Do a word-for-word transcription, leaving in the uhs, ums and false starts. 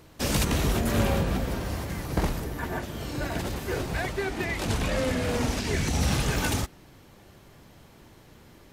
Activity!